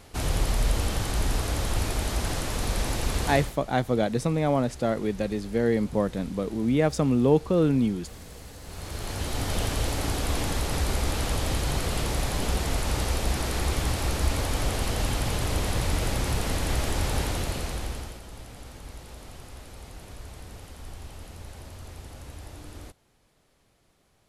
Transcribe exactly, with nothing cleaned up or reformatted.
I, fo I forgot. There's something I want to start with that is very important, but we have some local news.